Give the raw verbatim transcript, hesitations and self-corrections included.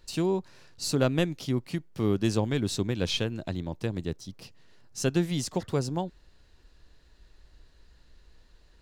ceux-là même qui occupent désormais le sommet de la chaîne alimentaire médiatique. Sa devise courtoisement